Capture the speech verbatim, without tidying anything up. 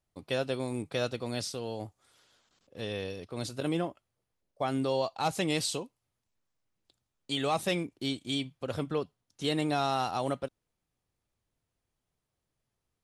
quédate con, quédate con eso, eh, con ese término. Cuando hacen eso y lo hacen y, y, por ejemplo, tienen a, a una persona